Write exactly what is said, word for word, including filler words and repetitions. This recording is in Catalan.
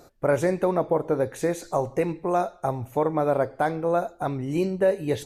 Presenta una porta d'accés al temple en forma de rectangle amb llinda i estuc.